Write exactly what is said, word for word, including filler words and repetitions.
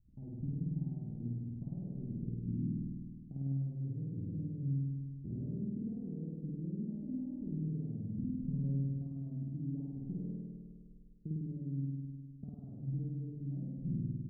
I did have a filing issue. Um, and wouldn't you know it, really nothing happened again because um, we got quit. And uh, there was another piece